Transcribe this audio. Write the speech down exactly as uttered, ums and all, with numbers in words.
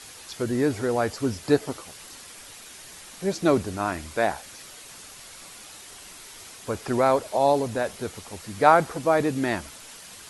for the Israelites was difficult. There's no denying that. But throughout all of that difficulty, God provided manna.